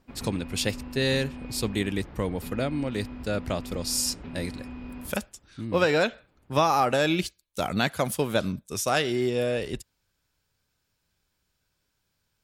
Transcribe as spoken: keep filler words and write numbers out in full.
så kommer det prosjekter, og så blir det litt promo for dem, og litt uh, prat for oss, egentlig. Fett. Mm. Og Vegard, hva er det lytterne kan forvente seg i, i